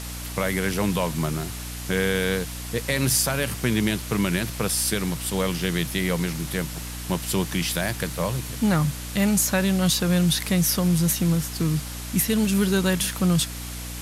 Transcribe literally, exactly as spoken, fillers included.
para a Igreja é um dogma, não é? É necessário arrependimento permanente para ser uma pessoa L G B T e ao mesmo tempo uma pessoa cristã, católica? Não, é necessário nós sabermos quem somos acima de tudo e sermos verdadeiros connosco.